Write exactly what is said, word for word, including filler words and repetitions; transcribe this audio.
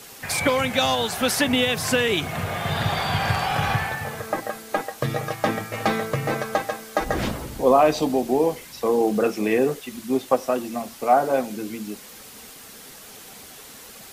Scoring goals for Sydney F C. Olá, eu sou o Bobô, sou brasileiro, tive duas passagens na Austrália em dois mil e dezesseis.